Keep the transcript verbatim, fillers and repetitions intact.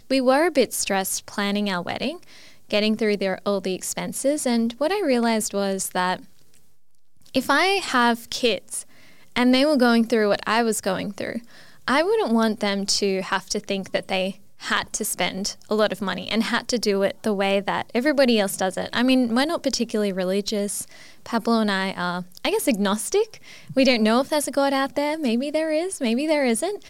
We were a bit stressed planning our wedding, getting through the, all the expenses, and what I realised was that if I have kids and they were going through what I was going through, I wouldn't want them to have to think that they had to spend a lot of money and had to do it the way that everybody else does it. I mean, we're not particularly religious. Pablo and I are, I guess, agnostic. We don't know if there's a God out there. Maybe there is, maybe there isn't.